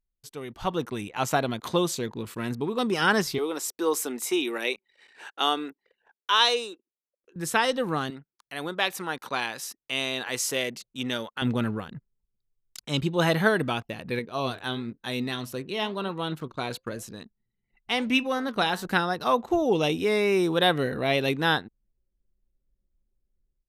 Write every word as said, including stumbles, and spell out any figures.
story publicly outside of my close circle of friends, but we're gonna be honest here. We're gonna spill some tea, right? Um, I decided to run, and I went back to my class, and I said, you know, I'm gonna run. And people had heard about that. They're like, oh, um, I announced like, yeah, I'm gonna run for class president. And people in the class were kind of like, oh, cool, like, yay, whatever, right? Like, not